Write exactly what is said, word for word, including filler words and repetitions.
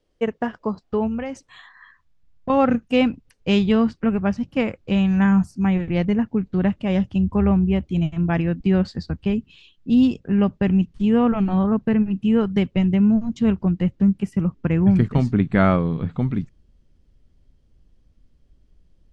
ciertas costumbres porque ellos, lo que pasa es que en las mayorías de las culturas que hay aquí en Colombia tienen varios dioses, ¿ok? Y lo permitido o lo no lo permitido depende mucho del contexto en que se los Es que es preguntes. complicado, es complicado.